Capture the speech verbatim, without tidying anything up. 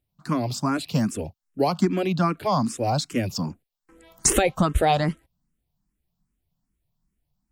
com slash cancel. rocketmoney.com slash cancel. It's Fight Club Friday.